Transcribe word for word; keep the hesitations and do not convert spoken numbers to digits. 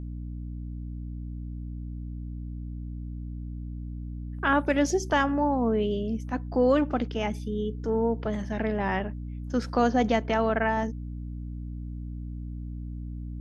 Ah, pero eso está muy, está cool porque así tú puedes arreglar tus cosas, ya te ahorras